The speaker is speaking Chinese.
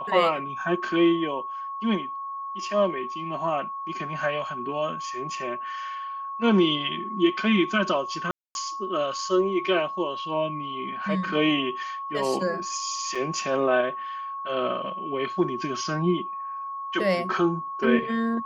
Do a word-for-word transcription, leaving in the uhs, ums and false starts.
话，对，你还可以有，因为你一千万美金的话，你肯定还有很多闲钱，那你也可以再找其他呃生意干，或者说你还可嗯，以有也是，闲钱来呃维护你这个生意，就补对，坑，对。嗯。